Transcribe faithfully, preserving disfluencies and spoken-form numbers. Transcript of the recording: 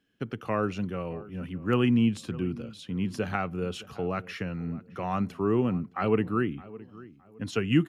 at the cards and go, you know, he really needs to do this. He needs to have this collection gone through, and I would agree. And so you